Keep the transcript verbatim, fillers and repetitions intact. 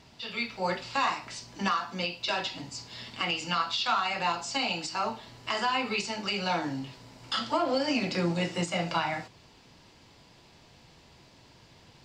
Should report facts, not make judgments. And he's not shy about saying so, as I recently learned. What will you do with this empire?